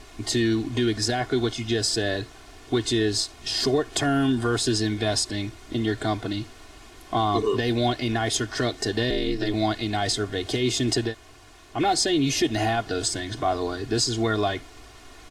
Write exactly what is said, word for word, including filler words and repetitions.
to do exactly what you just said, which is short-term versus investing in your company. Um, mm-hmm. They want a nicer truck today. They want a nicer vacation today. I'm not saying you shouldn't have those things, by the way. This is where, like,